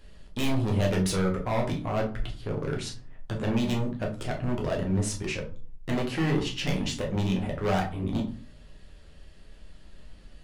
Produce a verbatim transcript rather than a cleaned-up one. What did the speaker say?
and he had observed all the odd particulars of the meeting of Captain Blood and Miss Bishop, and the curious change that meeting had wrought in each.